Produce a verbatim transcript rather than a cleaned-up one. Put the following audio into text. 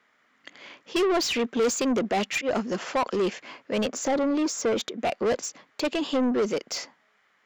He was replacing the battery of the forklift when it suddenly surged backwards, taking him with it.